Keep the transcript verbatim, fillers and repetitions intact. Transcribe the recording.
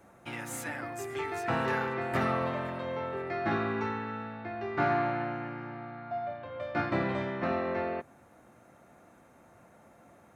Yeah, sounds music dot com.